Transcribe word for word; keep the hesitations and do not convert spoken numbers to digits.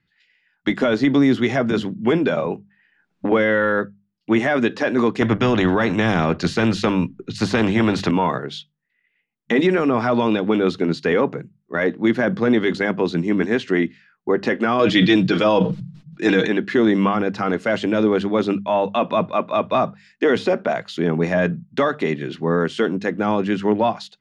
because he believes we have this window where we have the technical capability right now to send some to send humans to Mars. And you don't know how long that window is going to stay open, right? We've had plenty of examples in human history where technology didn't develop in a, in a purely monotonic fashion. In other words, it wasn't all up, up, up, up, up. There are setbacks. You know, we had dark ages where certain technologies were lost.